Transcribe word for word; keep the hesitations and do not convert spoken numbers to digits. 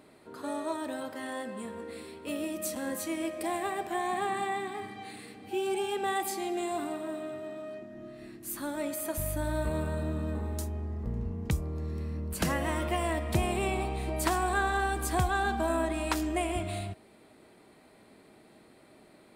걸어가며 잊혀질까봐 비리 맞으며 서 있었어. 차갑게 젖어버린 내